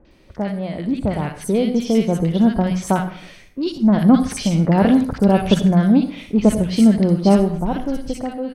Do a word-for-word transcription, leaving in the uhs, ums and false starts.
Pytanie literackie. Dzisiaj zabierzemy Państwa i na noc księgarni, która przed nami, i zaprosimy do udziału bardzo ciekawych